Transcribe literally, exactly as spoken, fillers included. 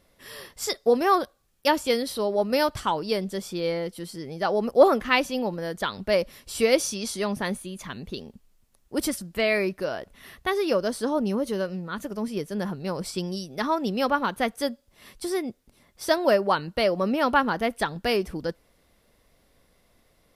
是我没有要先说，我没有讨厌这些，就是你知道，我们我很开心，我们的长辈学习使用 三 C 产品。which is very good， 但是有的时候你会觉得嗯啊这个东西也真的很没有新意，然后你没有办法在这就是身为晚辈，我们没有办法在长辈图的